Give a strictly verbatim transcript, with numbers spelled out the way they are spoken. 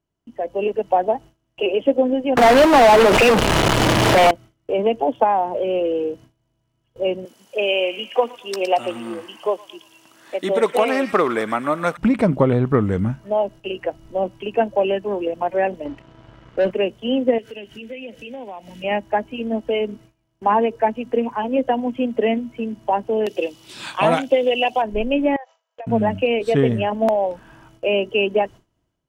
Pues lo que pasa que ese concesionario no da lo que es, o sea, es de Posada, eh, eh, eh, Vygotsky el apellido, ah. Vygotsky. Entonces, ¿y pero cuál es el problema? ¿No, ¿No explican cuál es el problema? No explican, no explican cuál es el problema realmente. Dentro de quince, dentro de quince y así nos vamos, ya casi, no sé, más de casi tres años estamos sin tren, sin paso de tren. Ahora, antes de la pandemia ya, ¿te acordás que ya sí. teníamos, eh, que ya